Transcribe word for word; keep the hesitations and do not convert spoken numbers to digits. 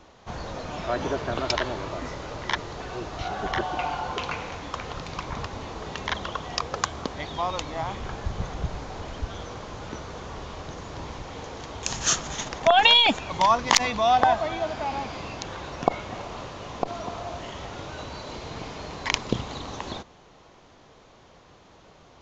Pak kita sekarang katanya apa Pak? एक ball हो गया पानी बॉल की सही बॉल है सही बता रहा हूं